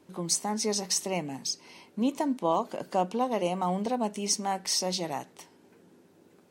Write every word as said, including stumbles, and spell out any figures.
circumstàncies extremes, ni tampoc que aplegarem a un dramatisme exagerat.